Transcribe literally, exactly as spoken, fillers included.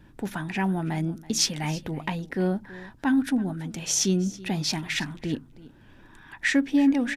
不妨让我们一起来读哀歌，帮助我们的心转向上帝。诗篇六十